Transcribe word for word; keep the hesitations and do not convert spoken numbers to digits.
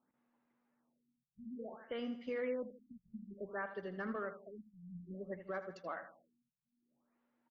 In that same period, he adapted a number of plays from his music repertoire.